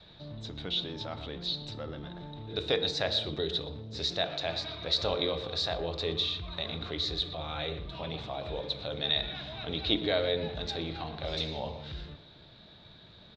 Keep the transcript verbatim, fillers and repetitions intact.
to push these athletes to their limit. The fitness tests were brutal. It's a step test. They start you off at a set wattage, it increases by twenty-five watts per minute, and you keep going until you can't go anymore.